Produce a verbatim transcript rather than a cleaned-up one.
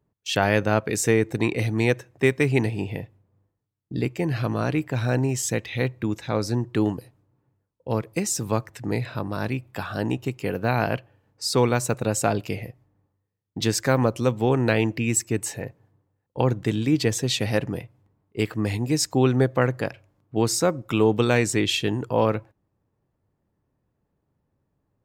शायद आप इसे इतनी अहमियत देते ही नहीं हैं, लेकिन हमारी कहानी सेट है दो हज़ार दो में और इस वक्त में हमारी कहानी के किरदार सोलह सत्रह साल के हैं, जिसका मतलब वो नाइन्टीज़ किड्स हैं। और दिल्ली जैसे शहर में एक महंगे स्कूल में पढ़कर वो सब ग्लोबलाइजेशन और